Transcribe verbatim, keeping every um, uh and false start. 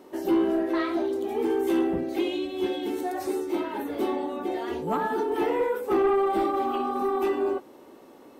Wonderful.